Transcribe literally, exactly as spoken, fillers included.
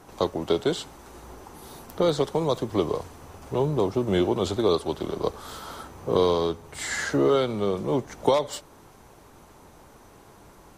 ფაკულტეტის და ეს რა თქმა უნდა მათი უფლებაა, რომ დაუშვათ მიიღონ ასეთი გადაწყვეტილება. ჩვენ, ну, გვაქვს